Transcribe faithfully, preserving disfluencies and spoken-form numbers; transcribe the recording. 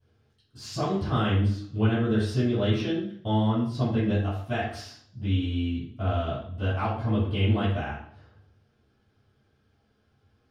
Sometimes, whenever there's simulation on something that affects the uh, the outcome of a game like that,